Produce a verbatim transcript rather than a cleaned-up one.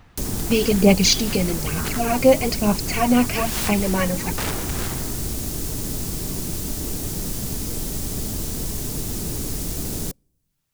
Wegen der gestiegenen Nachfrage entwarf Tanaka eine Manufaktur.